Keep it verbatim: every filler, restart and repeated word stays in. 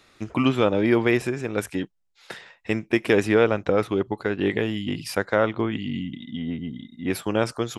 Incluso han habido veces en las que gente que ha sido adelantada a su época llega y saca algo y, y- y es un asco en su